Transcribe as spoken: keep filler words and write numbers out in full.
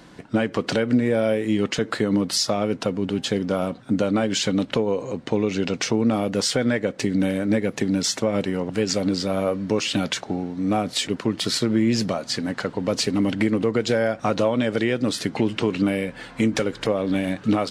najpotrebnija i očekujemo od savjeta budućeg da, da najviše na to položi računa, a da sve negativne, negativne stvari vezane za bošnjačku naciju u Republici Srbiji izbaci, nekako baci na marginu događaja, a da one vrijednosti kulturne, intelektualne nas